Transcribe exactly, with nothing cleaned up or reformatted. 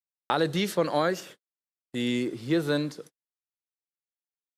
Alle die von euch, die hier sind